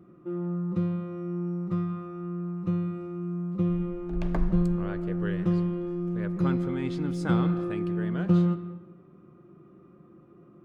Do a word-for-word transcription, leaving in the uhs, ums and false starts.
Okay, brilliant. We have confirmation of sound. Thank you very much.